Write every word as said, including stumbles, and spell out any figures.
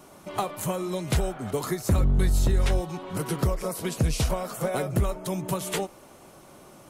Abfall und Drogen, doch ich halt mich hier oben. Bitte Gott, lass mich nicht schwach werden. Ein Blatt und ein paar Strophen.